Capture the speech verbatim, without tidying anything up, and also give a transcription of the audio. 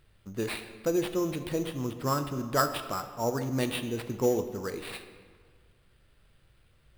This, Featherstone's attention was drawn to the dark spot already mentioned as the goal of the race.